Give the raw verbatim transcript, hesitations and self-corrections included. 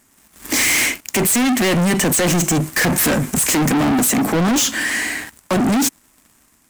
Gezählt werden hier tatsächlich die Köpfe. Das klingt immer ein bisschen komisch. Und nicht